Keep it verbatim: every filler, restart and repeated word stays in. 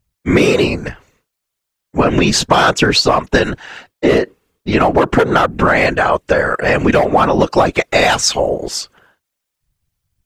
Meaning, when we sponsor something, it, you know, we're putting our brand out there, and we don't want to look like assholes.